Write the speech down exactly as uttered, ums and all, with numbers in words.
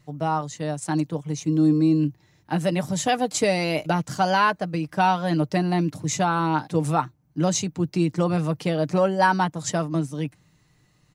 עובר שעשה ניתוח לשינוי מין. אז אני חושבת שבהתחלה אתה בעיקר נותן להם תחושה טובה, לא שיפוטית, לא מבקרת, לא למה אתה עכשיו מזריק.